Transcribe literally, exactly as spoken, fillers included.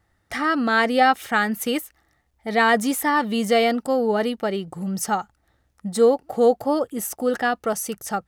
था Maria Francis Rajisha विजयनको वरिपरि घुम्छ, जो खो खो स्कुलका प्रशिक्षक